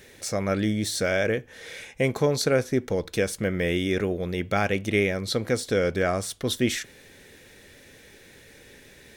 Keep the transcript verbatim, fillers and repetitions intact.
Analyser, en konservativ podcast med mig, Ronny Berggren, som kan stödjas på Swish.